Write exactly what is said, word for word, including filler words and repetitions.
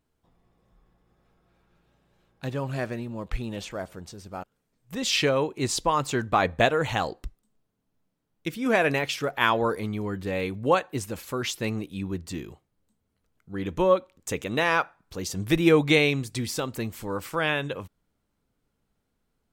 I don't have any more penis references about it. This show is sponsored by BetterHelp. If you had an extra hour in your day, what is the first thing that you would do? Read a book, take a nap, play some video games, do something for a friend.